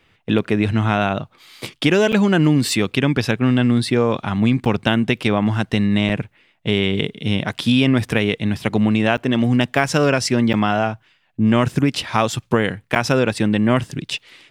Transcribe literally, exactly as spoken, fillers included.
en lo que Dios nos ha dado. Quiero darles un anuncio, quiero empezar con un anuncio uh, muy importante que vamos a tener eh, eh, aquí en nuestra, en nuestra comunidad. Tenemos una casa de oración llamada Northridge House of Prayer, casa de oración de Northridge.